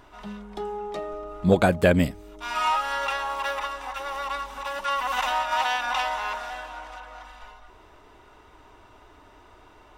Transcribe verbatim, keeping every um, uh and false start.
مقدمه.